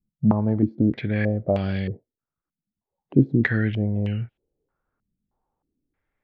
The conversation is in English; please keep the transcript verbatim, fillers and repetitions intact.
I'll maybe start today by just encouraging you